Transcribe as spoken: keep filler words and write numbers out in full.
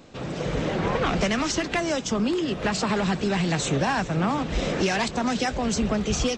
Bueno, tenemos cerca de ocho mil plazas alojativas en la ciudad, ¿no? Y ahora estamos ya con cincuenta y siete